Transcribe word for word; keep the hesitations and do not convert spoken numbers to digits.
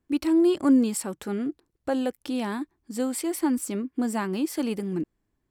बिथांनि उननि सावथुन 'पल्लक्की'आ जौसे सानसिम मोजाङै सोलिदोंमोन।